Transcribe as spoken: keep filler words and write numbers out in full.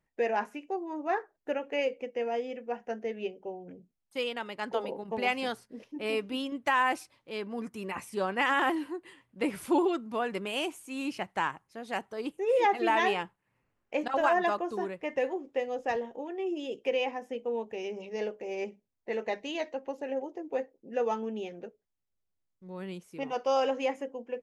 pero así como va, creo que, que te va a ir bastante bien con, Sí, no, me encantó mi con, con eso. cumpleaños eh, vintage, eh, multinacional, de fútbol, de Messi, ya está. Yo ya estoy Sí, al en la final mía. No es todas aguanto las cosas octubre. que te gusten, o sea, las unes y creas así como que de lo que, de lo que a ti y a tu esposo les gusten, pues lo van uniendo. Que Buenísimo. no todos los días se cumple